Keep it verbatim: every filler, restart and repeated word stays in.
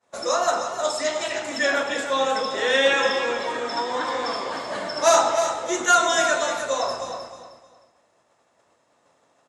Escola? Você é aquele que veio na tua escola do tempo. Ó, que tamanho que é a tua escola?